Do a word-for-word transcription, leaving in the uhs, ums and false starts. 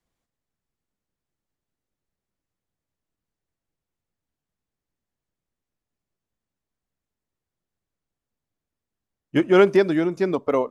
Yo, yo lo entiendo, yo lo entiendo, pero